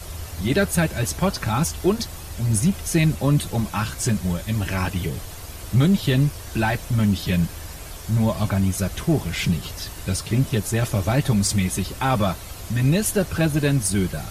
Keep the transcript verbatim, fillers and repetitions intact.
Jederzeit als Podcast und um siebzehn und um achtzehn Uhr im Radio. München bleibt München. Nur organisatorisch nicht. Das klingt jetzt sehr verwaltungsmäßig, aber Ministerpräsident Söder